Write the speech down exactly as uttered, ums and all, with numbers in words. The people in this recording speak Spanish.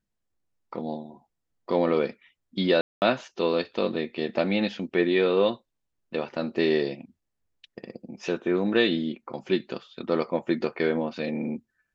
¿Cómo, cómo lo ve? Y además todo esto de que también es un periodo de bastante eh, incertidumbre y conflictos. Todos los conflictos que vemos en